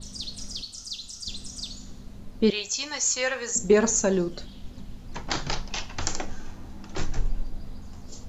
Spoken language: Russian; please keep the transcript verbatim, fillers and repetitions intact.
Перейти на сервис Сбер Салют.